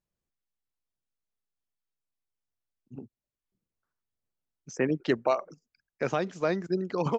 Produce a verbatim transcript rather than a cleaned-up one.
Seninki ba ya sanki sanki seninki o,